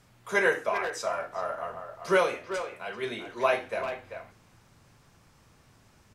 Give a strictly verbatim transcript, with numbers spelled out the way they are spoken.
Critter thoughts are, are, are brilliant. I really like them.